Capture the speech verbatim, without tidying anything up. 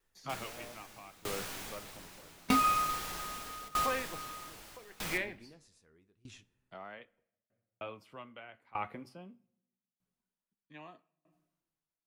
I hope he's not popular, so I just want to play. Play, play Ricky James. It would be necessary that he should... All right. Uh, let's run back Hawkinson. You know what?